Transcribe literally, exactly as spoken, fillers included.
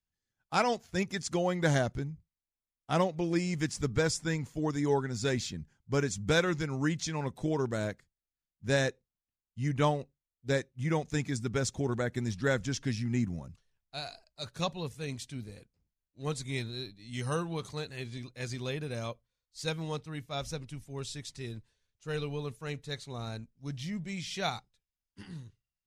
I don't think it's going to happen. I don't believe it's the best thing for the organization, but it's better than reaching on a quarterback that you don't that you don't think is the best quarterback in this draft just because you need one. Uh, a couple of things to that. Once again, you heard what Clinton, as he, as he laid it out, seven one three, five seven two, four six one zero, trailer wheel and frame text line. Would you be shocked